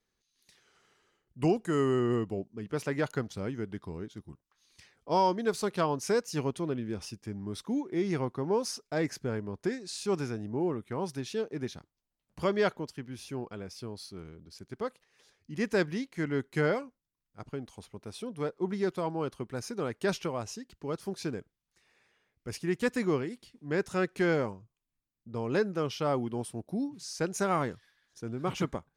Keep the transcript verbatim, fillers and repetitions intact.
Donc, euh, bon, bah, il passe la guerre comme ça, il va être décoré, c'est cool. En mille neuf cent quarante-sept, il retourne à l'université de Moscou et il recommence à expérimenter sur des animaux, en l'occurrence des chiens et des chats. Première contribution à la science de cette époque, il établit que le cœur, après une transplantation, doit obligatoirement être placé dans la cage thoracique pour être fonctionnel. Parce qu'il est catégorique, mettre un cœur dans l'aine d'un chat ou dans son cou, ça ne sert à rien. Ça ne marche pas.